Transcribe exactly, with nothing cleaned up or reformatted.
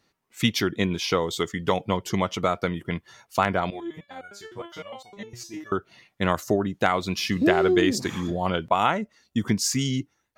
featured in the show. So if you don't know too much about them, you can find out more. You can add it to your collection. Also, any sneaker in our forty thousand shoe database that you want to buy, you can see